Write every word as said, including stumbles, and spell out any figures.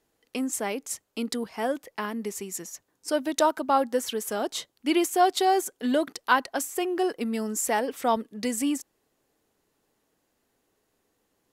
insights into health and diseases. So if we talk about this research, the researchers looked at a single immune cell from disease